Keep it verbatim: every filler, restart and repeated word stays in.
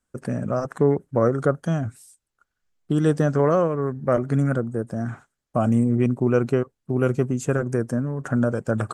करते हैं रात को, बॉईल करते हैं, पी लेते हैं थोड़ा और बालकनी में रख देते हैं। पानी विन कूलर के कूलर के पीछे रख देते हैं, वो ठंडा रहता है, ढक